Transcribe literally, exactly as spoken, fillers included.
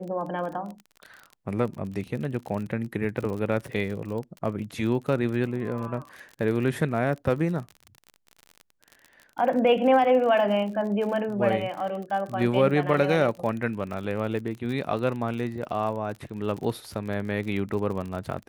तुम अपना बताओ। मतलब अब देखिए ना, जो कंटेंट क्रिएटर वगैरह थे वो लोग, अब जियो का रिवोल्यूशन, मतलब रेवोल्यूशन आया तभी ना। और देखने वाले भी बढ़ गए, कंज्यूमर भी बढ़ वही, गए, और उनका व्यूअर कंटेंट भी बढ़ बनाने गए वाले और भी। कंटेंट बनाने वाले भी, क्योंकि अगर मान लीजिए आप आज के मतलब उस समय में एक यूट्यूबर बनना चाहते